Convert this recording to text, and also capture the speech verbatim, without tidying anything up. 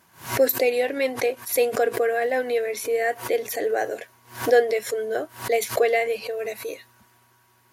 Posteriormente se incorporó a la Universidad del Salvador, donde fundó la Escuela de Geografía.